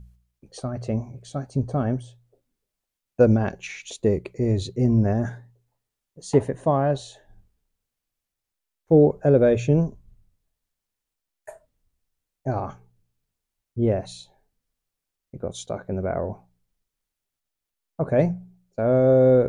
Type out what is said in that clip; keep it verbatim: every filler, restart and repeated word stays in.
Exciting, exciting times. The matchstick is in there. Let's see if it fires. Full elevation. Ah, yes. It got stuck in the barrel. Okay, so